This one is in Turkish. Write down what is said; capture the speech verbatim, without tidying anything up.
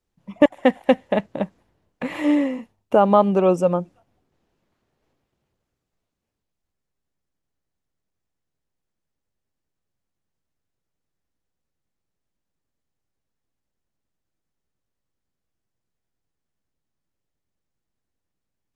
Tamamdır o zaman.